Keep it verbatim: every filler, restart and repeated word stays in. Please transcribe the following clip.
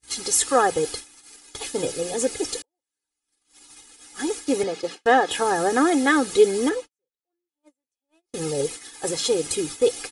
to describe it definitely as a pit. I've given it a fair trial, and I now denounce it as a shade too thick.